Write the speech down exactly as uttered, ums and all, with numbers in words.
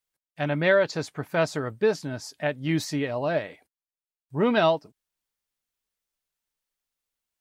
an emeritus professor of business at U C L A. Rumelt